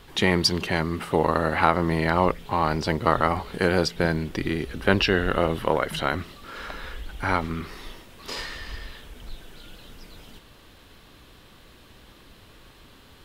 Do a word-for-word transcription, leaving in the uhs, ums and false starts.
James and Kim for having me out on Zangaro. It has been the adventure of a lifetime. Um,